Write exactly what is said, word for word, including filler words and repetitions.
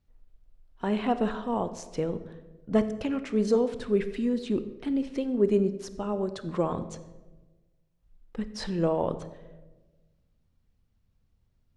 I have a heart still that cannot resolve to refuse you anything within its power to grant. But, Lord,